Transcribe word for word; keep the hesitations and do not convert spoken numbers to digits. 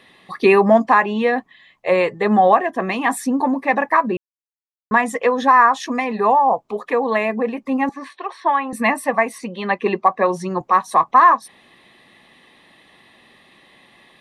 porque eu montaria, é, demora também, assim como quebra-cabeça. Mas eu já acho melhor, porque o Lego ele tem as instruções, né? Você vai seguindo aquele papelzinho passo a passo.